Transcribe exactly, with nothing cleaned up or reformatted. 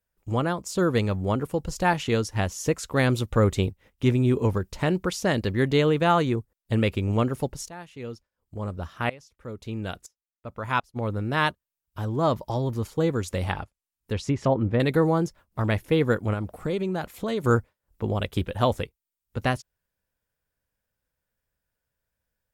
One ounce serving of Wonderful Pistachios has six grams of protein, giving you over ten percent of your daily value and making Wonderful Pistachios one of the highest protein nuts. But perhaps more than that, I love all of the flavors they have. Their sea salt and vinegar ones are my favorite when I'm craving that flavor but want to keep it healthy. But that's